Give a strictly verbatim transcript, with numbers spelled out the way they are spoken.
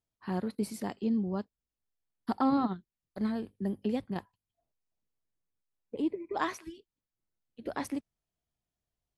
Harus disisain buat. Heeh. Pernah deng- lihat nggak? Ya, itu itu asli. Itu asli.